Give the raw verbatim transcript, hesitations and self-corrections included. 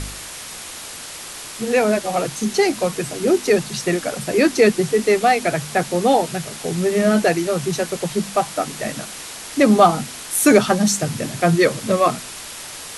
でもなんかほら、ちっちゃい子ってさ、よちよちしてるからさ、よちよちしてて前から来た子の、なんかこう胸のあたりの T シャツをこう引っ張ったみたいな。でもまあ、すぐ離したみたいな感じよ。でまあ、